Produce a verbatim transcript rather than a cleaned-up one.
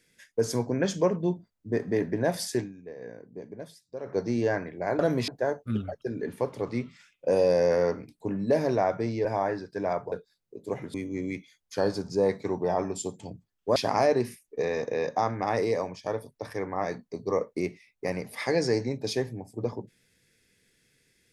بس ما كناش برضو ب... ب... بنفس ال... ب... بنفس الدرجه دي. يعني العالم مش بتاعت امم. بتاعت الفتره دي آه كلها لعبيه، عايزه تلعب، تروح وي وي وي مش عايزه تذاكر وبيعلوا صوتهم، ومش عارف آه، آه، اعمل معاه ايه، او مش عارف اتخذ معاه اجراء ايه. يعني في حاجه زي دي انت شايف المفروض اخد